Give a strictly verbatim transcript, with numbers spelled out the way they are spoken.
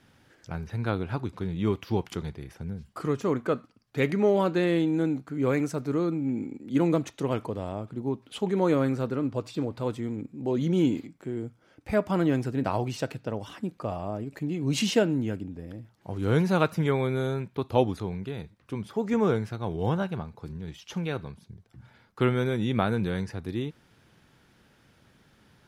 라는 생각을 하고 있거든요. 이 두 업종에 대해서는. 그렇죠. 그러니까 대규모화되어 있는 그 여행사들은 이런 감축 들어갈 거다. 그리고 소규모 여행사들은 버티지 못하고 지금 뭐 이미 그 폐업하는 여행사들이 나오기 시작했다라고 하니까 이거 굉장히 으시시한 이야기인데. 어, 여행사 같은 경우는 또 더 무서운 게 좀 소규모 여행사가 워낙에 많거든요. 수천 개가 넘습니다. 그러면은 이 많은 여행사들이